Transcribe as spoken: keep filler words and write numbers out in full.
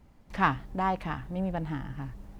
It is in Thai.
ค่ะได้ค่ะไม่มีปัญหาค่ะ